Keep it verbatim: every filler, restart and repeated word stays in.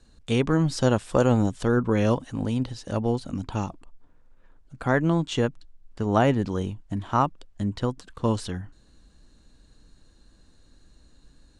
Abram set a foot on the third rail and leaned his elbows on the top. The cardinal chipped delightedly and hopped and tilted closer.